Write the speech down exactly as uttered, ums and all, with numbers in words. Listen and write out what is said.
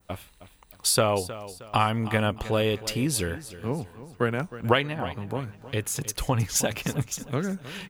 So I'm gonna play a teaser. Oh, right now? Right now. Oh boy. It's it's twenty seconds. Okay.